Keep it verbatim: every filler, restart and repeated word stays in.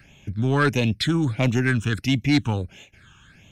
more than two hundred fifty people.